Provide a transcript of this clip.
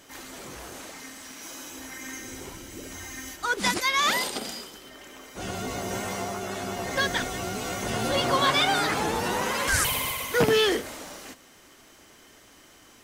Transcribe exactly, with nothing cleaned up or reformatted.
お宝？なんだ？吸い込まれる！ルフィ！